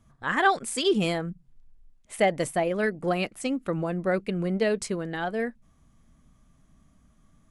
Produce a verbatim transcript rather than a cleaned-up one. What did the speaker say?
I don't see him," said the sailor, glancing from one broken window to another.